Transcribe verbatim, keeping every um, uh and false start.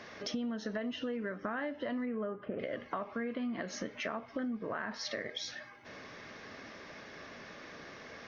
The team was eventually revived and relocated, operating as the Joplin Blasters.